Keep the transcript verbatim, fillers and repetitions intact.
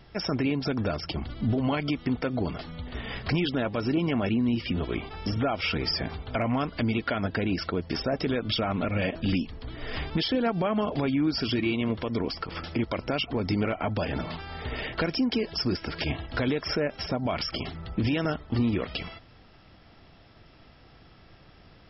С Андреем Загданским. «Бумаги Пентагона». Книжное обозрение Марины Ефимовой. «Сдавшиеся». Роман американо-корейского писателя Джан Рэ Ли. Мишель Обама воюет с ожирением у подростков. Репортаж Владимира Абаринова. Картинки с выставки. Коллекция Сабарски. Вена в Нью-Йорке.